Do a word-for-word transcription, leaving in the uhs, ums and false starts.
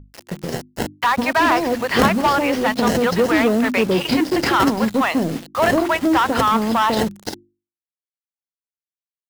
Pack your bags with high-quality essentials you'll be wearing for vacations to come with Quince. Go to quince dot com slash